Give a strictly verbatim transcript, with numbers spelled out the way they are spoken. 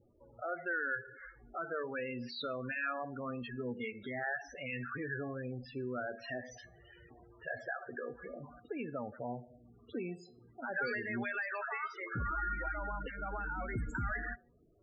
other other ways. So now I'm going to go get gas, and we're going to uh, test test out the GoPro. Please don't fall. Please. I